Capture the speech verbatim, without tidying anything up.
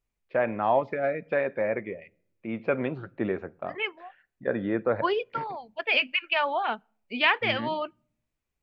चाहे नाव से आए चाहे तैर के आए, टीचर नहीं छुट्टी ले सकता। अरे वो यार ये तो है। वही तो, पता है एक दिन क्या हुआ, याद है हम्म। वो